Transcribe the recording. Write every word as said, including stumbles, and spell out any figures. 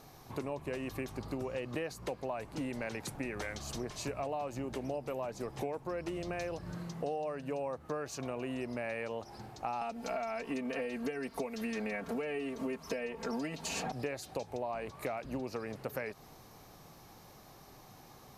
The Nokia E fifty-two a desktop-like email experience, which allows you to mobilize your corporate email or your personal email uh, uh, in a very convenient way with a rich desktop-like uh, user interface.